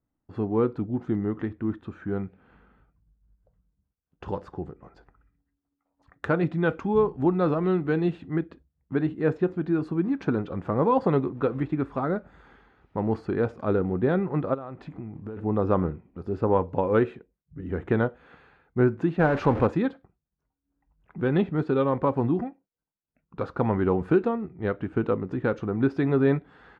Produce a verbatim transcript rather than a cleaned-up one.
sowohl so gut wie möglich durchzuführen, trotz Covid neunzehn. Kann ich die Naturwunder sammeln, wenn ich mit, wenn ich erst jetzt mit dieser Souvenir-Challenge anfange? Aber auch so eine wichtige Frage. Man muss zuerst alle modernen und alle antiken Weltwunder sammeln. Das ist aber bei euch, wie ich euch kenne, mit Sicherheit schon passiert. Wenn nicht, müsst ihr da noch ein paar von suchen. Das kann man wiederum filtern. Ihr habt die Filter mit Sicherheit schon im Listing gesehen.